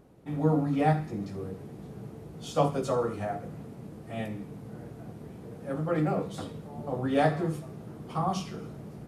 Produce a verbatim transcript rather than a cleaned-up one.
We're reacting to it, stuff that's already happened. And everybody knows a reactive posture